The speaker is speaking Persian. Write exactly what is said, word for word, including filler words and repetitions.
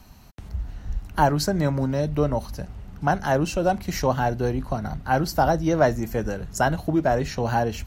عروس نمونه دو نقطه. من عروس شدم که شوهرداری کنم. عروس فقط یه وظیفه داره، زن خوبی برای شوهرش